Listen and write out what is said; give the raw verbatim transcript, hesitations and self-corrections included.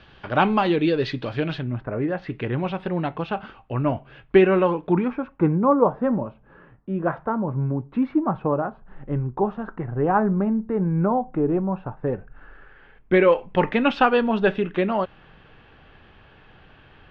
la gran mayoría de situaciones en nuestra vida si queremos hacer una cosa o no. Pero lo curioso es que no lo hacemos y gastamos muchísimas horas en cosas que realmente no queremos hacer. Pero, ¿por qué no sabemos decir que no?